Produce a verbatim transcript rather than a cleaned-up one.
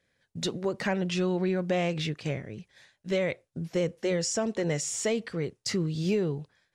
what kind of jewelry or bags you carry. There, that there's something that's sacred to you